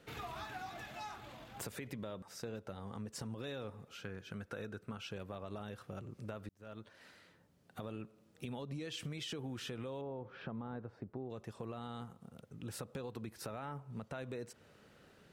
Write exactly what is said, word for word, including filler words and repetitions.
צפיתי בסרט המצמרר ש, שמתעד את מה שעבר עלייך ועל דוד ז"ל, אבל אם עוד יש מישהו שלא שמע את הסיפור, את יכולה לספר אותו בקצרה? מתי בעצם